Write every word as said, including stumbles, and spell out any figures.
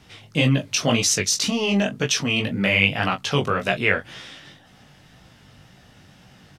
in twenty sixteen between May and October of that year.